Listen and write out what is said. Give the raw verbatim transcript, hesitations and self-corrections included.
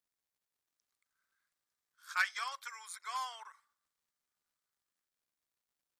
خیاط روزگار